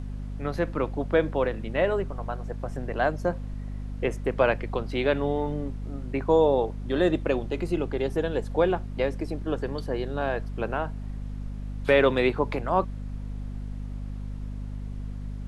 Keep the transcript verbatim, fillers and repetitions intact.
no se preocupen por el dinero, dijo, nomás no se pasen de lanza, este, para que consigan un, dijo, yo le pregunté que si lo quería hacer en la escuela, ya ves que siempre lo hacemos ahí en la explanada, pero me dijo que no,